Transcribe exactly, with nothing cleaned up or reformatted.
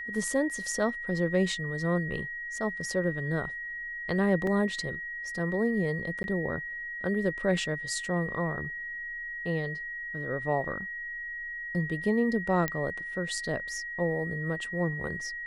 But the sense of self-preservation was on me, self-assertive enough, and I obliged him, stumbling in at the door under the pressure of his strong arm and of the revolver, and beginning to boggle at the first steps, old and much worn ones.